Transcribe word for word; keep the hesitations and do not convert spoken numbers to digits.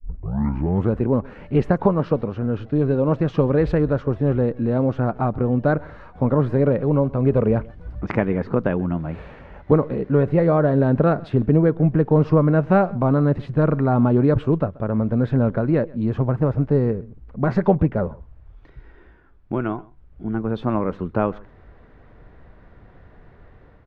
Vamos a decir, bueno, está con nosotros en los estudios de Donostia. Sobre esa y otras cuestiones le, le vamos a, a preguntar. Juan Carlos Izaguirre, egunon, taunguito ría. Eskerrik asko, egunon bai. Bueno, eh, lo decía yo ahora en la entrada, si el P N V cumple con su amenaza, van a necesitar la mayoría absoluta para mantenerse en la alcaldía, y eso parece bastante... va a ser complicado. Bueno, una cosa son los resultados